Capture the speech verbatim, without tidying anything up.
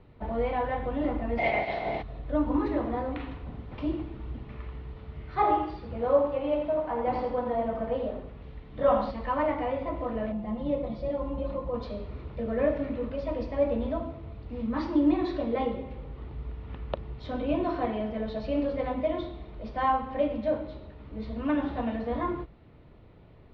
poder hablar con él a través de... Ron, ¿cómo has logrado? ¿Qué? Harry se quedó boquiabierto al darse cuenta de lo que veía. Ron sacaba la cabeza por la ventanilla trasera de un viejo coche de color azul turquesa que estaba detenido ni más ni menos que en el aire. Sonriendo Harry desde los asientos delanteros estaba Fred y George, los hermanos gemelos de Ron.